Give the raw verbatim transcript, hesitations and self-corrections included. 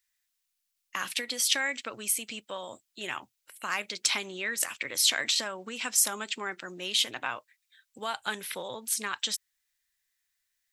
after discharge, but we see people, you know, five to ten years after discharge. So we have so much more information about what unfolds, not just